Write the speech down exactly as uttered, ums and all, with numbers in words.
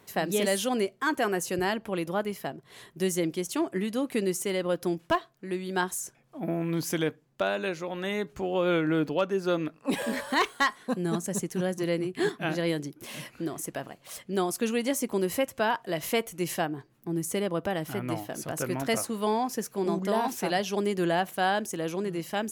Femmes. Yes. C'est la journée internationale pour les droits des femmes. Deuxième question, Ludo, que ne célèbre-t-on pas le huit mars ? On ne célèbre pas la journée pour euh, le droit des hommes. Non, ça c'est tout le reste de l'année. Ah. J'ai rien dit. Non, c'est pas vrai. Non, ce que je voulais dire, c'est qu'on ne fête pas la fête des femmes. On ne célèbre pas la fête ah non, des femmes. Parce que très pas. souvent, c'est ce qu'on Ou entend, c'est la journée de la femme, c'est la journée des femmes.